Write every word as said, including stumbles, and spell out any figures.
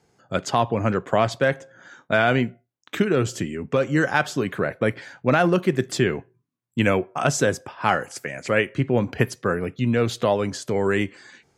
a top one hundred prospect, I mean, kudos to you. But you're absolutely correct. Like when I look at the two, you know, us as Pirates fans, right? People in Pittsburgh, like, you know, Stallings' story.